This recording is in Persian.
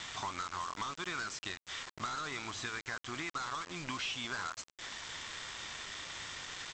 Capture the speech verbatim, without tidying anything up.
خواندن ها را. منظور این است که برای موسیقی کتولی به هر حال این دو شیوه هست.